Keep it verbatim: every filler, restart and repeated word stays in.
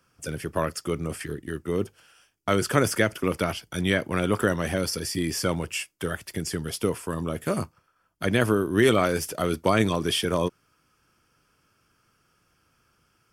then if your product's good enough, you're you're good. I was kind of skeptical of that. And yet when I look around my house, I see so much direct to consumer stuff where I'm like, oh, I never realized I was buying all this shit all